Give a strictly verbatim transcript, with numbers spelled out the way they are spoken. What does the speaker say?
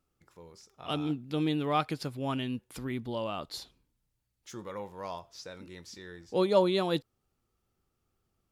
close. Uh, um, I mean, the Rockets have won in three blowouts. True, but overall, seven game series. Well, yo, you know, it.